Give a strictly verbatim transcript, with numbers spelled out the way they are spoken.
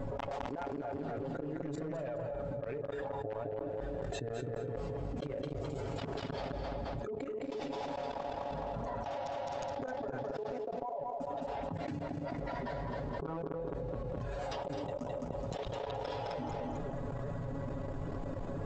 Couldn't say that. Ready? One, two, get, get, get. Go get, get, get. Leopard, go get the ball. Really, really.